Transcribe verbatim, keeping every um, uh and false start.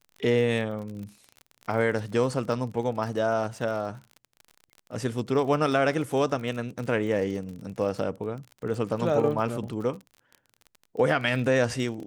Em, a ver, yo saltando un poco más ya hacia, hacia el futuro. Bueno, la verdad que el fuego también en- entraría ahí en, en toda esa época, pero saltando un poco Claro, más al claro. futuro. Obviamente, así,